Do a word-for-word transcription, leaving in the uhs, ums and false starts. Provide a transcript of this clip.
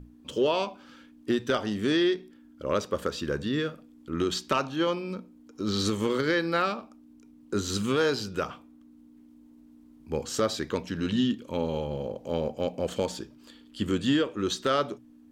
trois est arrivé, alors là c'est pas facile à dire, le Stadion Crvena Zvezda. Bon, ça c'est quand tu le lis en, en, en, en français, qui veut dire le stade